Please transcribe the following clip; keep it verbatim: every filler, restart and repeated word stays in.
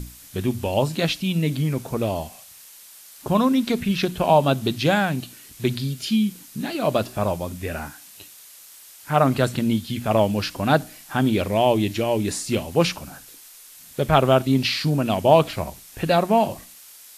بدو بازگشتی نگین و کلاه. کنون این که پیش تو آمد به جنگ، به گیتی نیابد فراوان درنگ. هر آن کس که نیکی فراموش کند، همی رای جای سیاوش کند. به پروردین شوم ناباک را پدروار،